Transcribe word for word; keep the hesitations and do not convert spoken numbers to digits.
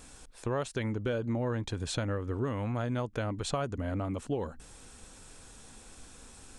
Thrusting the bed more into the center of the room, I knelt down beside the man on the floor.